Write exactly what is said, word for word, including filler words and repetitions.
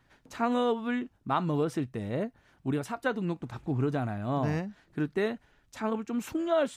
창업을 마음먹었을 때 우리가 사업자 등록도 받고 그러잖아요. 네. 그럴 때 창업을 좀 숙려할 수